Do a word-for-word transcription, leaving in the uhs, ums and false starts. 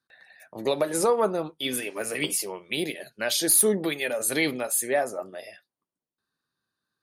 В глобализованном и взаимозависимом мире наши судьбы неразрывно связаны.